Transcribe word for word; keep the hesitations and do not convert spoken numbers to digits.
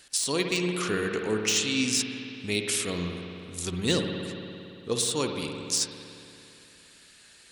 Soybean curd or cheese made from the milk of soybeans.